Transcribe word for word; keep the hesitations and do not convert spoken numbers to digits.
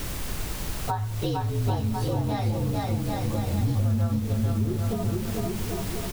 Pasti, pasti, pasti,